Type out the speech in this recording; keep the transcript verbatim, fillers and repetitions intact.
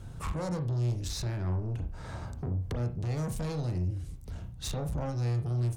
incredibly sound, but they are failing. So far, they've only